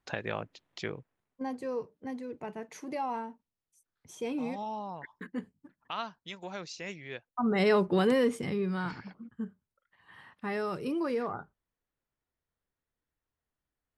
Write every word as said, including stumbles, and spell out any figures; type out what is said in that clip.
裁掉就。那就那就把它出掉啊，咸鱼哦啊，英国还有咸鱼。啊，没有国内的咸鱼嘛，还有英国也有啊。